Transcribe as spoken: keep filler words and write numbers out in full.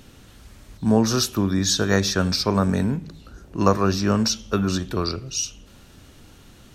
Molts estudis segueixen solament les regions exitoses.